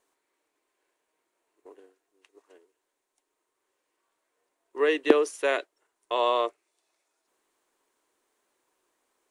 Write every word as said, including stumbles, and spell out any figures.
radio set or